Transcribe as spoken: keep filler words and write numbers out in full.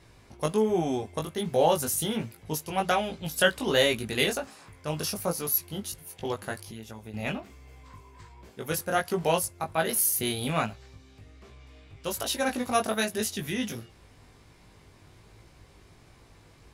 Quando, quando tem boss assim, costuma dar um, um certo lag, beleza? Então deixa eu fazer o seguinte, vou colocar aqui já o veneno. Eu vou esperar aqui o boss aparecer, hein, mano. Então se tá chegando aqui no canal através deste vídeo,